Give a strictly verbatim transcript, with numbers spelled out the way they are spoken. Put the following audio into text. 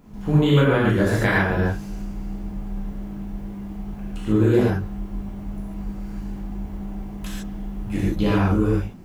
พรุ่งนี้มันวันหยุดราชการแล้วนะรู้หรือยังหยุดยาวด้วย